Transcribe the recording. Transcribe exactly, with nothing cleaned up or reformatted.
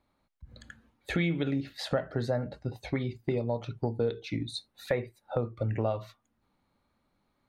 Three reliefs represent the three theological virtues: faith, hope, and love.